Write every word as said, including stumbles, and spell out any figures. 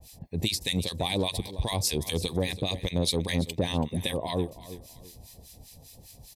These things are biological processes. There's a ramp up and there's a ramp down. There are